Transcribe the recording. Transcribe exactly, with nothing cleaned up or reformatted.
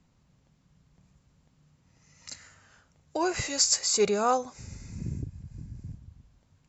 офис сериал